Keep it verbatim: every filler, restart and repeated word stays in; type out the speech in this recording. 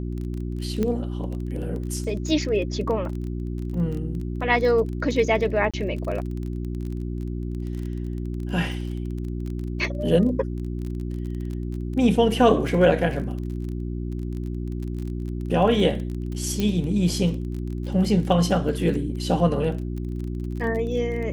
修了，好吧，原来如此。对，技术也提供了。嗯。后来就科学家就不要去美国了。唉，人蜜蜂跳舞是为了干什么？表演、吸引异性、通信方向和距离、消耗能量。呃，也